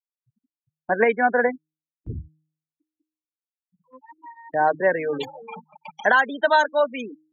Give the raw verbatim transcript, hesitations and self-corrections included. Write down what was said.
മറ്റേ ലൈറ്റ് മാത്രം രാത്രി അറിയുള്ളൂ. എടാ അടിയത്തെ പാർക്ക് കോപ്പി